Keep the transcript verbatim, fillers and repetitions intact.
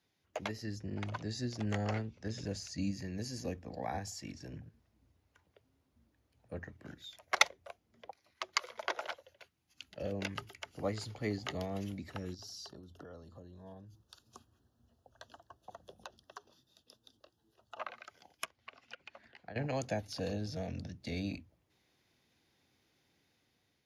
This is, this is not, this is a season. This is like the last season. Drippers. Um, the license plate is gone because it was barely cutting on. I don't know what that says, um, the date.